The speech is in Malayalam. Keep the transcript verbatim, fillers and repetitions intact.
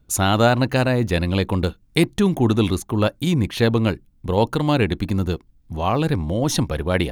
സാധാരണക്കാരായ ജനങ്ങളെക്കൊണ്ട് ഏറ്റവും കൂടുതൽ റിസ്ക്കുള്ള ഈ നിക്ഷേപങ്ങൾ ബ്രോക്കർമാർ എടുപ്പിക്കുന്നത് വളരെ മോശം പരിപാടിയാ.